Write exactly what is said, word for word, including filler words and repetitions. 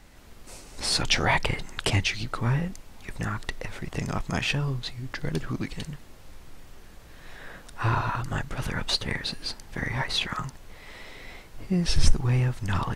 Such a racket. Can't you keep quiet? You've knocked everything off my shelves, you dreaded hooligan. Ah, my brother upstairs is very high-strung. His is the way of knowledge